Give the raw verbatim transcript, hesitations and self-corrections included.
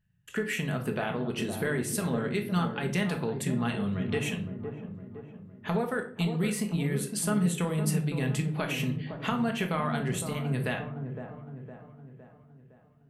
description of the battle which is very similar, if not identical, to my own rendition. However, in recent years, some historians have begun to question how much of our understanding of that